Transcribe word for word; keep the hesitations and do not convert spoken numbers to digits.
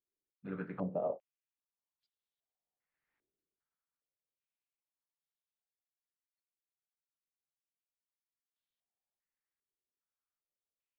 de lo que te he contado.